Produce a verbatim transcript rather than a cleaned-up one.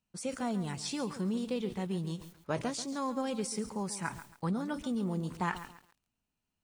世界に足を踏み入れるたびに、私の覚える崇高さ、おののきにも似た。